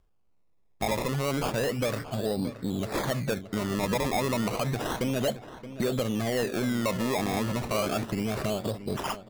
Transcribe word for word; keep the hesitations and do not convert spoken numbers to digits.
علشان هو مش هيقدر، هو محدد من نظرا اول لما حد في السن ده يقدر ان هو يقول لابوه انا عاوز مثلا ألف جنيه عشان اروح بس.